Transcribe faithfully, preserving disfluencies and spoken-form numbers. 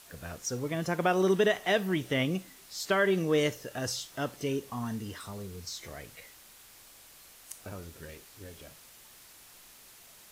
about. So we're going to talk about a little bit of everything, starting with an update on the Hollywood strike. That was great. Great job.